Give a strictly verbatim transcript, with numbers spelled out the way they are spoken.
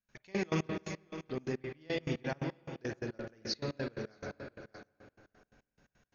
aquel Londres donde vivía emigrado desde la traición de Vergara.